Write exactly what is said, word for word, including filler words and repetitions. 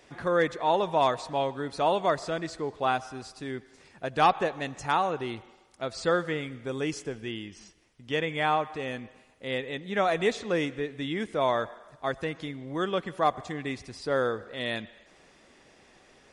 encourage all of our small groups, all of our Sunday school classes to adopt that mentality of serving the least of these, getting out and, and, and you know, initially the, the youth are, are thinking we're looking for opportunities to serve, and